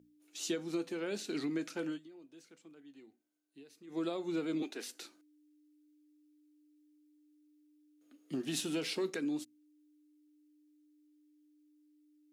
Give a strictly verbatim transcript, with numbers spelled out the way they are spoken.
Si elle vous intéresse, je vous mettrai le lien en description de la vidéo. Et à ce niveau-là, vous avez mon test. Une visseuse à choc annonce